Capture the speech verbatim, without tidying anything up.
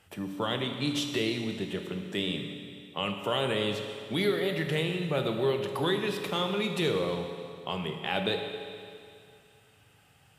through Friday, each day with a different theme. On Fridays, we are entertained by the world's greatest comedy duo on the Abbott